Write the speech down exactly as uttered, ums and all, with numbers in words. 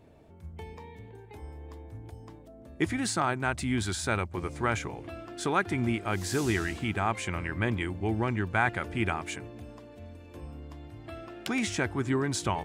If you decide not to use a setup with a threshold, selecting the auxiliary heat option on your menu will run your backup heat option. Please check with your installer.